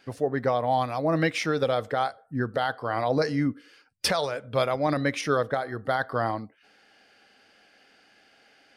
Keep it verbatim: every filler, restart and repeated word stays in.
before we got on. I want to make sure that I've got your background. I'll let you tell it, but I want to make sure I've got your background.